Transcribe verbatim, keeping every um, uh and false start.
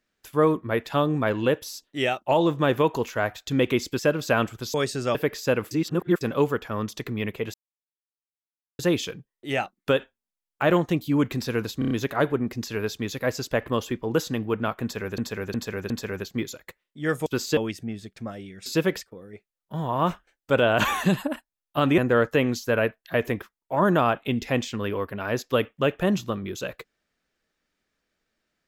throat, my tongue, my lips, yeah, all of my vocal tract to make a specific set of sounds with a specific set of notes and overtones to communicate a sensation. Yeah. But I don't think you would consider this music. I wouldn't consider this music. I suspect most people listening would not consider this, consider this, consider this, consider this music. Your voice is always music to my ears. Specifics, Corey. Aw. But uh, on the end, there are things that I, I think are not intentionally organized, like like pendulum music.